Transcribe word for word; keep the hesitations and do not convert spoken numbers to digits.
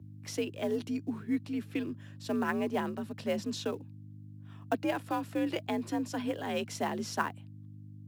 se alle de uhyggelige film, som mange af de andre fra klassen så. Og derfor følte Anton sig heller ikke særlig sej.